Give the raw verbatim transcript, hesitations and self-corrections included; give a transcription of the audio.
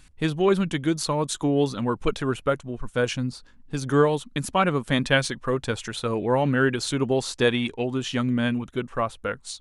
His boys went to good solid schools and were put to respectable professions. His girls, in spite of a fantastic protest or so, were all married to suitable, steady, oldish young men with good prospects.